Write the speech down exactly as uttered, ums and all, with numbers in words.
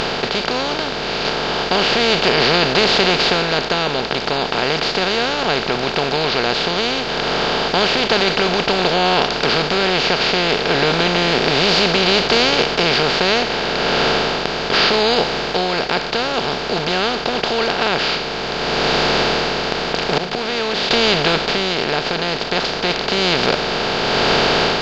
Petit-Cône. Ensuite, je désélectionne la table en cliquant à l'extérieur avec le bouton gauche de la souris. Ensuite, avec le bouton droit, je peux aller chercher le menu visibilité et je fais Show All Acteurs ou bien contrôle H. Vous pouvez aussi, depuis la fenêtre perspective,